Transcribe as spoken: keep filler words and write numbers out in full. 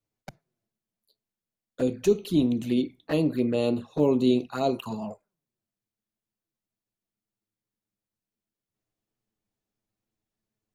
A jokingly angry man holding alcohol.